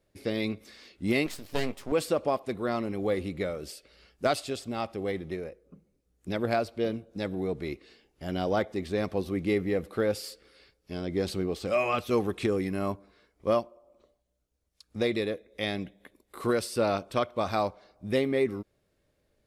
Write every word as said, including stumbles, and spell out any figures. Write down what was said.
thing, yanks the thing, twists up off the ground, and away he goes. That's just not the way to do it. Never has been, never will be. And I like the examples we gave you of Chris. And I guess some people say, oh, that's overkill, you know. Well, they did it. And Chris uh, talked about how they made